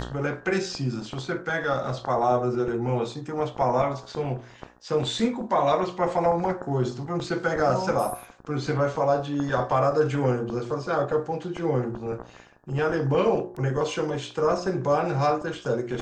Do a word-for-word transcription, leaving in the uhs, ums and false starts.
ela é precisa. Se você pega as palavras em alemão, assim, tem umas palavras que são, são cinco palavras para falar uma coisa. Então, quando você pega, sei lá, você vai falar de a parada de ônibus, aí você fala assim, ah, eu quero ponto de ônibus, né? Em alemão, o negócio chama Straßenbahn-Haltestelle, que é